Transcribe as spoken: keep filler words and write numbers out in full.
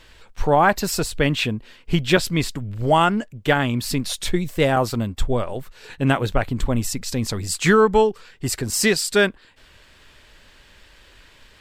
Prior to suspension, he just missed one game since two thousand twelve, and that was back in twenty sixteen. So he's durable, he's consistent.